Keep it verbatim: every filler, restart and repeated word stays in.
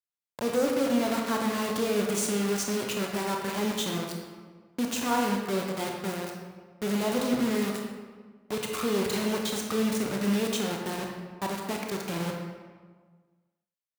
Although he never had an idea of the serious nature of their apprehensions, he triumphed over their fears with an evident mood which proved how much his glimpse into the nature of them had affected him.